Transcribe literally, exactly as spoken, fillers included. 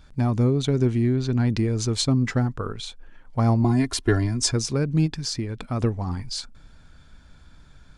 Now those are the views and ideas of some trappers, while my experience has led me to see it otherwise.